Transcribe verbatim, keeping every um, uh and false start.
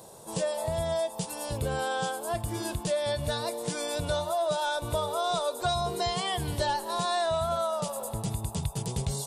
切なくて泣くのはもうごめんだよ。